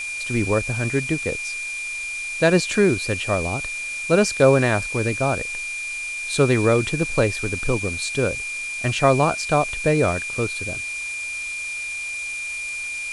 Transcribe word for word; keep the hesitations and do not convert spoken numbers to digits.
to be worth a hundred ducats." "That is true," said Charlotte. "Let us go and ask where they got it." So they rode to the place where the pilgrims stood, and Charlotte stopped Bayard close to them.